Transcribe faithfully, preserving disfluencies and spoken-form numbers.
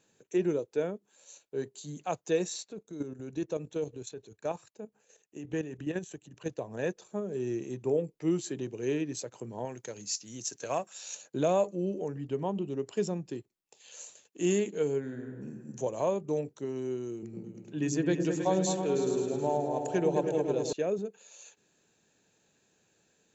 et le latin, euh, qui attestent que le détenteur de cette carte est bel et bien ce qu'il prétend être, et, et donc peut célébrer les sacrements, l'Eucharistie, et cetera, là où on lui demande de le présenter. Et euh, voilà, donc euh, les évêques de France, euh, au moment, après le rapport de la S I A Z,